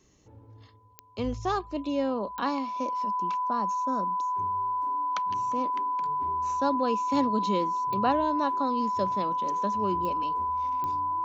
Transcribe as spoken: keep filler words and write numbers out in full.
In the top video, I hit fifty-five subs. Sent Subway sandwiches. And by the way, I'm not calling you sub sandwiches. That's where you get me.